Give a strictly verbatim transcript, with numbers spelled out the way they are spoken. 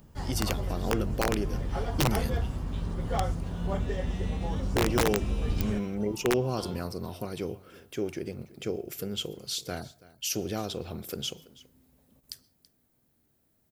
一起讲话，然后冷暴力了一年，我就嗯没说话怎么样子，然后后来就就决定就分手了，是在暑假的时候他们分手。